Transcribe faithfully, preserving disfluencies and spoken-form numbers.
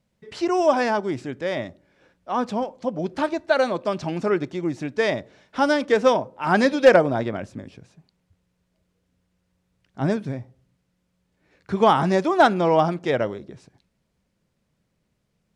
피로해하고 있을 때, 아, 저 더 못하겠다라는 어떤 정서를 느끼고 있을 때 하나님께서 안 해도 되라고 나에게 말씀해 주셨어요. 안 해도 돼. 그거 안 해도 난 너와 함께라고 얘기했어요.